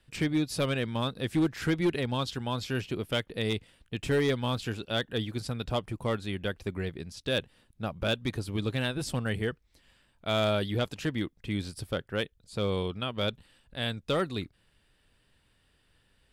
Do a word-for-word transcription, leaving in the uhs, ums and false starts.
tribute summon a mon if you would tribute a monster monsters to effect a Naturia monsters act, uh, you can send the top two cards of your deck to the grave instead. Not bad, because we're looking at this one right here. Uh, you have to tribute to use its effect, right? So not bad. And thirdly,